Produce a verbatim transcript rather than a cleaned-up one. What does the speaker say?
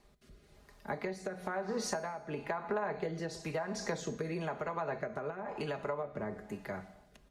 Aquesta fase serà aplicable a aquells aspirants que superin la prova de català i la prova pràctica.